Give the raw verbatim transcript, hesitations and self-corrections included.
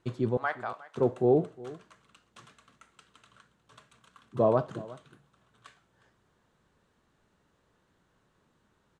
Aqui vou marcar. Trocou. Igual a true.